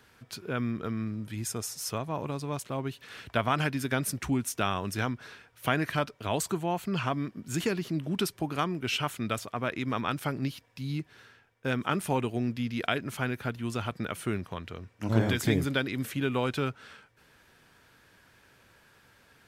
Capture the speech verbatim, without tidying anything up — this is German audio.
ähm, ähm, wie hieß das, Server oder sowas, glaube ich. Da waren halt diese ganzen Tools da und sie haben Final Cut rausgeworfen, haben sicherlich ein gutes Programm geschaffen, das aber eben am Anfang nicht die ähm, Anforderungen, die die alten Final Cut-User hatten, erfüllen konnte. Okay, und deswegen okay. sind dann eben viele Leute